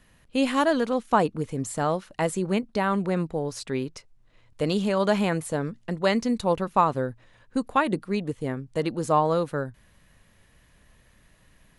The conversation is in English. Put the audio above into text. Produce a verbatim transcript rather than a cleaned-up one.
He had a little fight with himself as he went down Wimpole Street. Then he hailed a hansom and went and told her father, who quite agreed with him that it was all over.